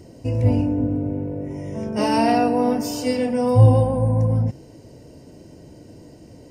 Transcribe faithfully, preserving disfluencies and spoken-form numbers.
I want you to know